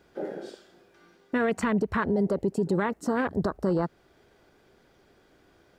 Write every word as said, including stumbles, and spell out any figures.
Maritime Department Deputy Director Doctor Yat